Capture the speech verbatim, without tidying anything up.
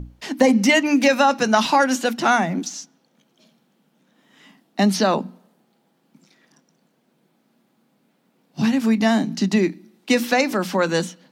They didn't give up in the hardest of times. And so, what have we done to do? Give favor for this